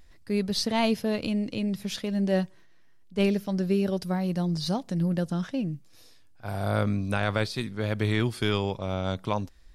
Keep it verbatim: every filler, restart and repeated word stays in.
Kun je beschrijven in, in verschillende delen van de wereld waar je dan zat en hoe dat dan ging? Um, nou ja, wij, wij hebben heel veel uh, klanten